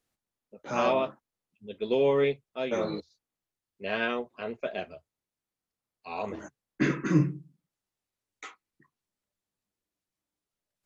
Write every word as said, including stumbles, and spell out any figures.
The power and the glory are yours, now and forever. Amen.